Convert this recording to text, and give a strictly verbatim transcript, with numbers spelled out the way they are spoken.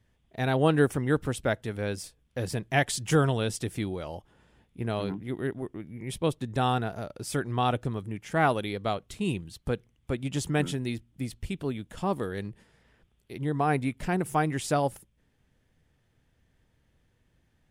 And I wonder, from your perspective as as an ex-journalist, if you will, you know, mm-hmm. you, you're supposed to don a, a certain modicum of neutrality about teams, but but you just mentioned mm-hmm. these these people you cover, and in your mind, you kind of find yourself